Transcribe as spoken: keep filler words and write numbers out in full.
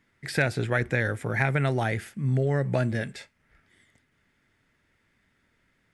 success is right there for having a life more abundant.